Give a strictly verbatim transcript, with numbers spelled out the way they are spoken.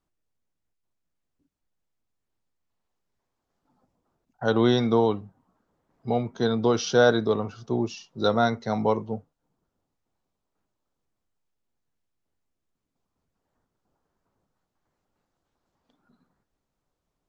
حلوين دول. ممكن الضوء الشارد، ولا مشفتوش زمان كان برضو.